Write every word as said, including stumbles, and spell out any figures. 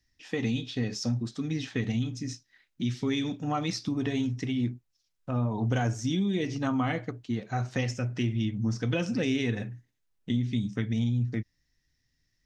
diferente, é, são costumes diferentes, e foi um- uma mistura entre ah, o Brasil e a Dinamarca, porque a festa teve música brasileira, enfim, foi bem, foi